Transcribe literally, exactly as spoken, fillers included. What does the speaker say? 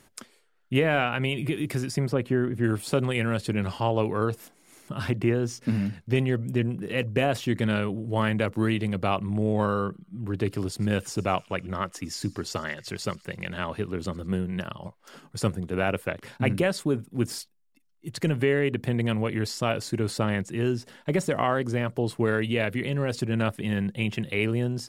Yeah, I mean, because it seems like you're if you're suddenly interested in Hollow Earth ideas, mm-hmm. then you're then at best you're going to wind up reading about more ridiculous myths about like Nazi super science or something, and how Hitler's on the moon now, or something to that effect. Mm-hmm. I guess with with it's going to vary depending on what your pseudoscience is. I guess there are examples where, yeah, if you're interested enough in ancient aliens,